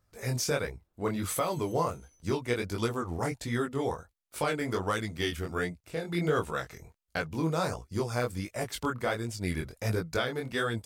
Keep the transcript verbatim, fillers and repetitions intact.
And setting. When you've found the one, you'll get it delivered right to your door. Finding the right engagement ring can be nerve-wracking. At Blue Nile, you'll have the expert guidance needed and a diamond guarantee